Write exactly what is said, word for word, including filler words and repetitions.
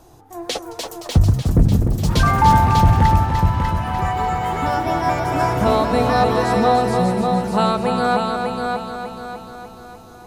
Coming up this morning, coming up.